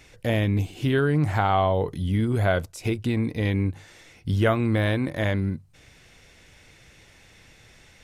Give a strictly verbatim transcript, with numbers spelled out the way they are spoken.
and hearing how you have taken in young men and